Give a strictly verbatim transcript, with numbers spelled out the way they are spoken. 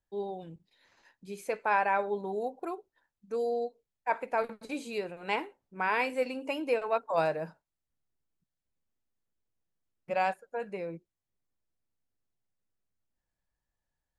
o- de separar o lucro do capital de giro, né? Mas ele entendeu agora, graças a Deus.